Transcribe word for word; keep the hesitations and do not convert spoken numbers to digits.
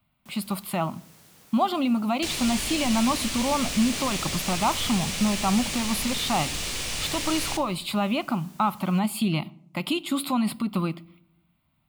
обществу в целом. Можем ли мы говорить, что насилие наносит урон не только пострадавшему, но и тому, кто его совершает? Что происходит с человеком, автором насилия? Какие чувства он испытывает?